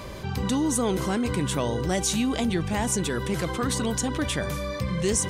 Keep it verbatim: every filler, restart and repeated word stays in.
Dual Zone Climate Control lets you and your passenger pick a personal temperature. This